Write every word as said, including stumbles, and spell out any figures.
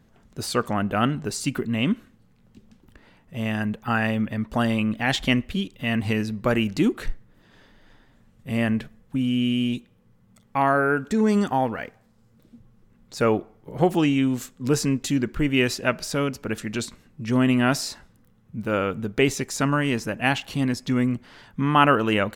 the circle undone, the secret name. And I am playing Ashcan Pete and his buddy Duke. And we are doing all right. So hopefully you've listened to the previous episodes, but if you're just joining us, the, the basic summary is that Ashcan is doing moderately